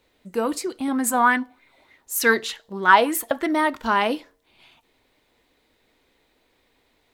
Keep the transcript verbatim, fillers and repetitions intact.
Go to Amazon, search Lies of the Magpie,